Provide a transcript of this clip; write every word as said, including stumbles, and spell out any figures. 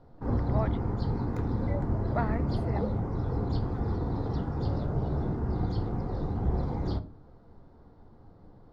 Pode. Pai do céu.